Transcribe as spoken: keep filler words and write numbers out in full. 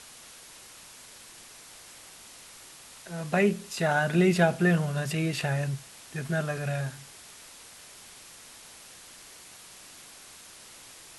अ, भाई Charlie Chaplin होना चाहिए शायद, जितना लग रहा है।